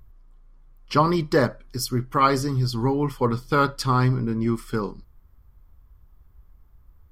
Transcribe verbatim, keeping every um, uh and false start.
Johnny Depp is reprising his role for the third time in the new film.